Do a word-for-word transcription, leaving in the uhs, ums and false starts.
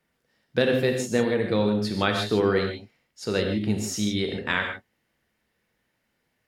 benefits. Then we're going to go into my story so that you can see an act